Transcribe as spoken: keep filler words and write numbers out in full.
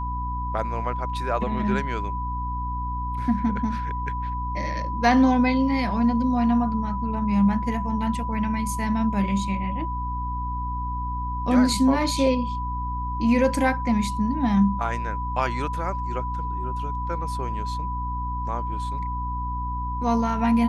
Ben normal P U B G'de adam Evet. öldüremiyordum. Ee, Ben normalini oynadım mı oynamadım mı hatırlamıyorum. Ben telefondan çok oynamayı sevmem böyle şeyleri. Onun Yani dışında P U B G şey Euro Truck demiştin değil mi? aynen. Aa Euro Truck, Euro Truck, Euro Truck'ta nasıl oynuyorsun? Ne yapıyorsun? Vallahi ben